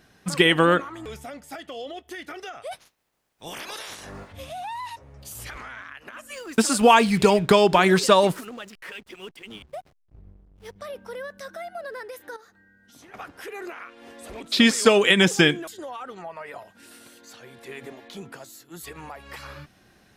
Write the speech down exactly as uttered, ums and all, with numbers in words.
gave her. This is why you don't go by yourself. She's so innocent.